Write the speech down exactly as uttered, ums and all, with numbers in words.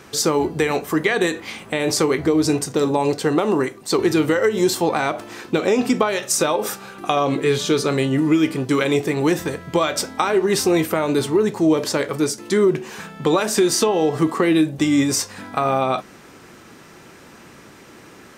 so they don't forget it, and so it goes into their long-term memory. So it's a very useful app. Now Anki by itself um, is just, I mean, you really can do anything with it, but I recently found this really cool website of this dude, bless his soul, who created these uh,